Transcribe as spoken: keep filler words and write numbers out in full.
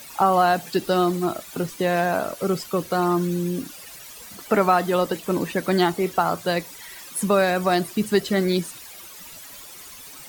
ale přitom prostě Rusko tam provádělo teď už jako nějaký pátek svoje vojenské cvičení